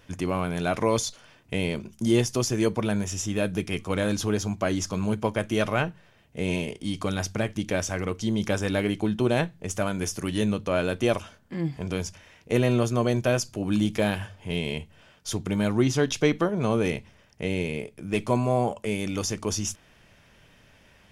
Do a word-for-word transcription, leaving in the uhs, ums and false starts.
cultivaban el arroz, eh, y esto se dio por la necesidad de que Corea del Sur es un país con muy poca tierra, eh, y con las prácticas agroquímicas de la agricultura estaban destruyendo toda la tierra. Mm. Entonces, él en los noventas publica eh, su primer research paper, ¿no? De, eh, de cómo eh, los ecosistemas